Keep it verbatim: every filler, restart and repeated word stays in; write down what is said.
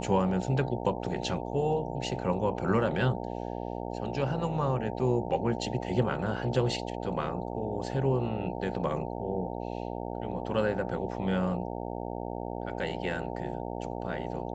좋아하면 순댓국밥도 괜찮고, 혹시 그런 거 별로라면 전주 한옥마을에도 먹을 집이 되게 많아. 한정식집도 많고 새로운 데도 많고, 그리고 뭐 돌아다니다 배고프면 아까 얘기한 그 족파이도